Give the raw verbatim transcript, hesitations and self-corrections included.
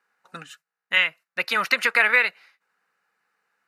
É, daqui a uns tempos eu quero ver...